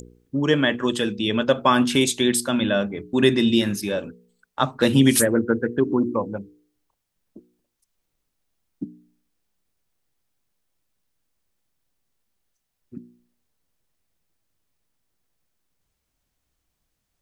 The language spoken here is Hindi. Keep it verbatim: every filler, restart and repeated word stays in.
पूरे मेट्रो चलती है, मतलब पांच छह स्टेट्स का मिला के पूरे दिल्ली एनसीआर में आप कहीं भी ट्रेवल कर सकते हो, कोई प्रॉब्लम।